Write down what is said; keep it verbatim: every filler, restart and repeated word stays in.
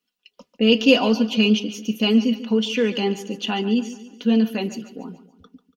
Baekje also changed its defensive posture against the Chinese to an offensive one.